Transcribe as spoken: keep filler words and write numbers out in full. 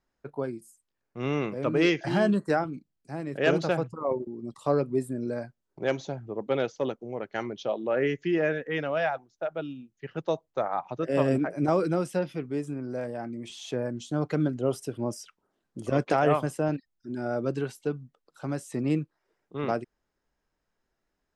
كويس. امم طب فاهمني؟ ايه في هانت يا عم، هانت يا كلها مسهل، فترة ونتخرج بإذن الله. يا مسهل، ربنا ييسر لك امورك يا عم ان شاء الله. ايه في ايه نوايا على المستقبل؟ في خطط حاططها آه، ولا حاجه؟ ناوي ناوي أسافر بإذن الله، يعني مش مش ناوي أكمل دراستي في مصر. زي ما أنت اوكي عارف اه. مثلا، أنا بدرس طب خمس سنين. امم بعد